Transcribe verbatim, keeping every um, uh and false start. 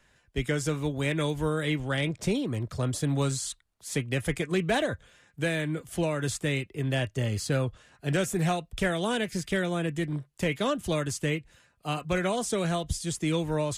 because of a win over a ranked team, and Clemson was significantly better than Florida State in that day. So it doesn't help Carolina because Carolina didn't take on Florida State, uh, but it also helps just the overall